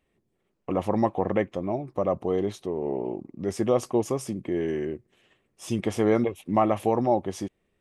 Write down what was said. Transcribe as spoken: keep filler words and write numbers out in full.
o la forma correcta, ¿no? Para poder esto, decir las cosas sin que, sin que se vean de mala forma o que sí.